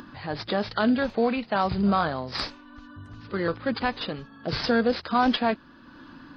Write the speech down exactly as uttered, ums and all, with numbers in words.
has just under forty thousand miles. For your protection, a service contract